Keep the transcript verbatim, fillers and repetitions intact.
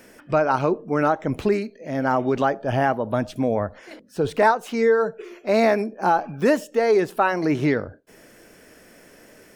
But I hope we're not complete, and I would like to have a bunch more. So Scout's here, and uh, this day is finally here.